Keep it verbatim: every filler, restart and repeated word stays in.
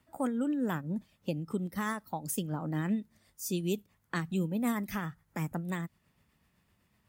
คนรุ่นหลังเห็นคุณค่าของสิ่งเหล่านั้นชีวิตอาจอยู่ไม่นานค่ะแต่ตำนาน